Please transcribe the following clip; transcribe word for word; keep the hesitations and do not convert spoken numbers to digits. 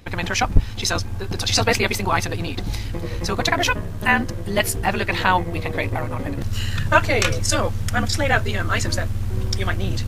recommend her shop. She sells the, the, she sells basically every single item that you need. So go check out her shop and let's have a look at how we can create our own art pendant. Okay, so I've just laid out the um, items that you might need.